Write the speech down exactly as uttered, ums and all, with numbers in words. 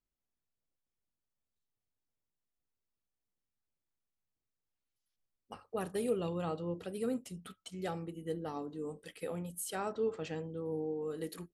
Ma guarda, io ho lavorato praticamente in tutti gli ambiti dell'audio, perché ho iniziato facendo le troupe